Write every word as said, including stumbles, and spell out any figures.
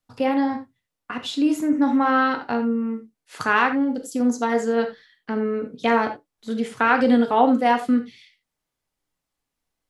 gerne abschließend nochmal ähm, fragen, beziehungsweise ähm, ja, so die Frage in den Raum werfen,